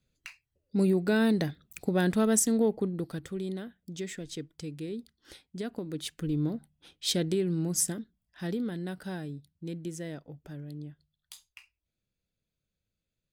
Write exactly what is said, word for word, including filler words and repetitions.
Mu Uganda, ku bantu abasinga okudduka tulina Joshua Cheptegei, Jacob Kipulimo, Shadil Musa, Halima Nakai ne Desire Oparanya.